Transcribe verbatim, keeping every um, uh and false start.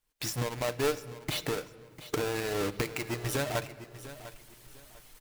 Biz normalde işte eee beklediğimizden